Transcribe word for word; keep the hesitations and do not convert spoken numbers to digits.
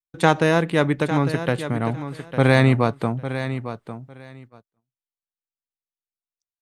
चाहता है यार कि अभी तक मैं उनसे टच में रहूं, पर रह नहीं पाता हूँ, पर रह नहीं पाता हूँ, पर रह नहीं पाता